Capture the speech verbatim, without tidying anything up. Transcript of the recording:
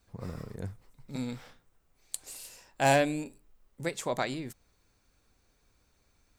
I know, yeah. Mm. Um, Rich, what about you?